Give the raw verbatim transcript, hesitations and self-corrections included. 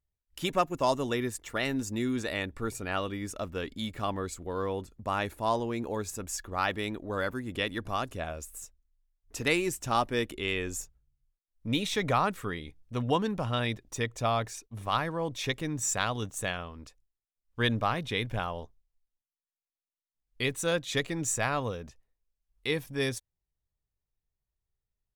Keep up with all the latest trends, news, and personalities of the e-commerce world by following or subscribing wherever you get your podcasts. Today's topic is Nisha Godfrey, the woman behind TikTok's viral chicken salad sound. Written by Jade Powell. It's a chicken salad. If this